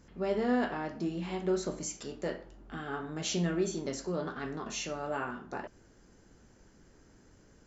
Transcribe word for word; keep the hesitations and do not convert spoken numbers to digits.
whether uh they have those sophisticated uh machineries in the school or not I'm not sure lah but